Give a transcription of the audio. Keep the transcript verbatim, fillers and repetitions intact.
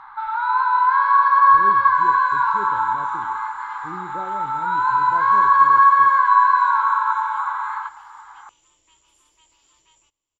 Ой, дед, ты что там в натуре? Ты не давай на них, не базар, блядь, тут.